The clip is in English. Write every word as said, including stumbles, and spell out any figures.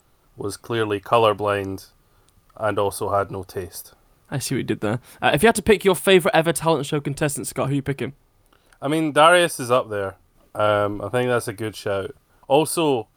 was clearly colourblind and also had no taste. I see what you did there. Uh, if you had to pick your favourite ever talent show contestant, Scott, who are you picking? I mean, Darius is up there. Um, I think that's a good shout. Also,